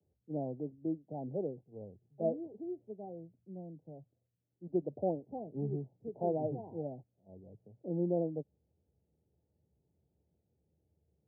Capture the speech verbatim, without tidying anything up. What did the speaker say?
you know, this big time hitter. Right. But he, he's the guy who's known to. He did the point. Point. Mm-hmm. He, he call out. Yeah. I gotcha. And we know him.